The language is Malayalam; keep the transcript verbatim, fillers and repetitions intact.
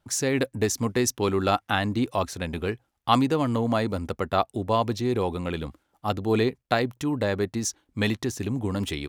പെറോക്സൈഡ് ഡിസ്മുട്ടേസ് പോലുള്ള ആന്റി ഓക്സിഡന്റുകൾ അമിതവണ്ണവുമായി ബന്ധപ്പെട്ട ഉപാപചയ രോഗങ്ങളിലും അതുപോലെ ടൈപ്പ് ടു ഡയബറ്റിസ് മെലിറ്റസിലും ഗുണം ചെയ്യും.